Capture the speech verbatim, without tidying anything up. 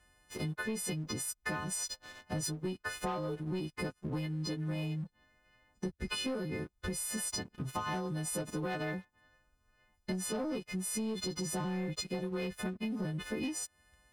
increasing disgust as week followed week of wind and rain. The peculiar, persistent vileness of the weather. And Zoe conceived a desire to get away from England for Easter.